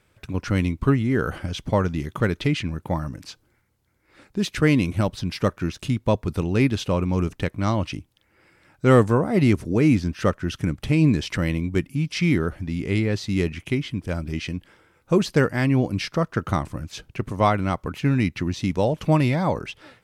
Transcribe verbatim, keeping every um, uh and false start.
technical training per year as part of the accreditation requirements. This training helps instructors keep up with the latest automotive technology. There are a variety of ways instructors can obtain this training, but each year the A S E Education Foundation hosts their annual instructor conference to provide an opportunity to receive all twenty hours